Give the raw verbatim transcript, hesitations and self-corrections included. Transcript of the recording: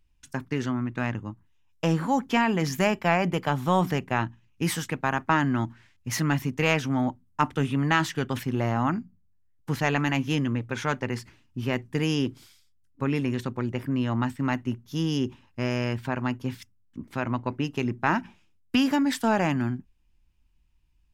ταυτίζομαι με το έργο. Εγώ κι άλλες δέκα, έντεκα, δώδεκα, ίσως και παραπάνω, οι συμμαθητριές μου από το γυμνάσιο των Θηλαίων, που θέλαμε να γίνουμε οι περισσότερες γιατροί, πολύ λίγες στο Πολυτεχνείο, μαθηματικοί, ε, φαρμακευ... φαρμακοποιοί κλπ. Πήγαμε στο Αρένον.